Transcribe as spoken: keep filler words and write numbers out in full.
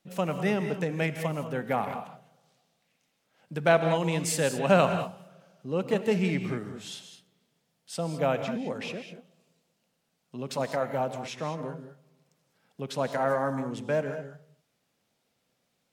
fun of them, but they made fun of their God. The Babylonians said, well, look at the Hebrews. Some gods you worship. Looks like our gods were stronger. Looks like our army was better.